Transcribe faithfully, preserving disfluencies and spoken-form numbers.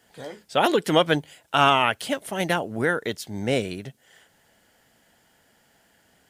Okay. So I looked them up, and I uh, can't find out where it's made.